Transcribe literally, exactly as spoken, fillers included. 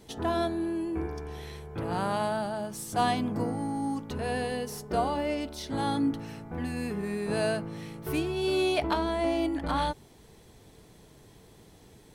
stand, dass ein gutes Deutschland blühe wie ein